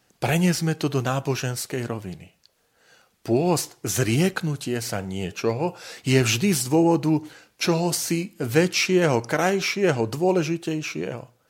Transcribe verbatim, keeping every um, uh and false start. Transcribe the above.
Preniesme to do náboženskej roviny. Pôst, zrieknutie sa niečoho, je vždy z dôvodu čohosi väčšieho, krajšieho, dôležitejšieho.